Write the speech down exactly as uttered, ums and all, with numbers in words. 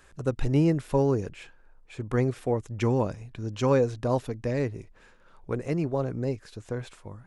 that the Penean foliage should bring forth joy to the joyous Delphic deity when any one it makes to thirst for.